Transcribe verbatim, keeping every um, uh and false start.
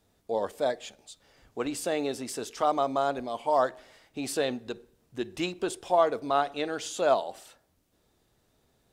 or affections. What he's saying is, he says, try my mind and my heart. He's saying the, the deepest part of my inner self